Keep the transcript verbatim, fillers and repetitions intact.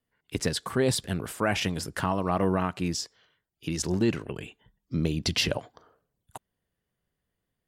It's as crisp and refreshing as the Colorado Rockies. It is literally made to chill.